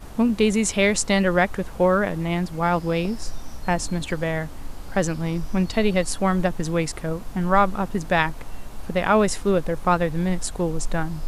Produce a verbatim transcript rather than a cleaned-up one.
"Won't Daisy's hair stand erect with horror at Nan's wild ways?" asked Mister Bear, presently, when Teddy had swarmed up his waistcoat, and Rob up his back, for they always flew at their father the minute school was done.